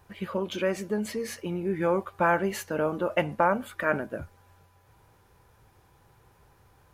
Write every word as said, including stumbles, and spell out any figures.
He holds residencies in New York, Paris, Toronto and Banff, Canada.